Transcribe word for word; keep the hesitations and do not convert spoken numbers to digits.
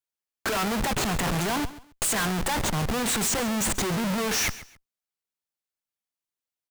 qu'un État qui intervient, c'est un État qui est un peu socialiste, qui est de gauche.